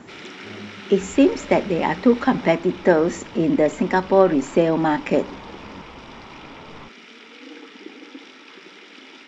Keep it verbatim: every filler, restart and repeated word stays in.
It seems that there are two competitors in the Singapore resale market.